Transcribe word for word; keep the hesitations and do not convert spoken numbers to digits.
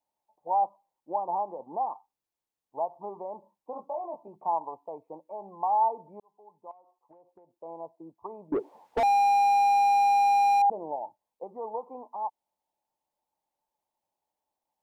plus one hundred. Now, let's move in to the fantasy conversation in my beautiful, dark, twisted fantasy preview. So, long. If you're looking at